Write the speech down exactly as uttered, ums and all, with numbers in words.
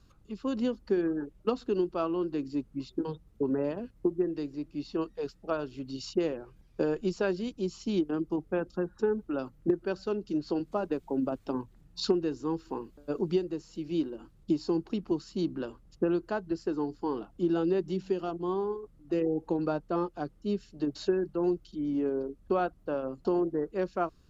Il faut dire que lorsque nous parlons d'exécution sommaire ou bien d'exécution extrajudiciaire, euh, il s'agit ici, hein, pour faire très simple, de personnes qui ne sont pas des combattants, sont des enfants euh, ou bien des civils qui sont pris pour cible. C'est le cas de ces enfants-là. Il en est différemment des combattants actifs, de ceux donc qui euh, soit euh, sont des F A